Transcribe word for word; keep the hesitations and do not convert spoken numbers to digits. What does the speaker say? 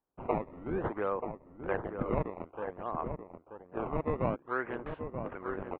years ago, that the thing off. Emergence of emergence